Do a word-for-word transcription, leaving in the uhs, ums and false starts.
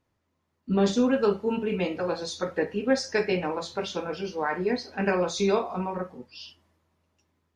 Mesura del compliment de les expectatives que tenen les persones usuàries en relació amb el recurs.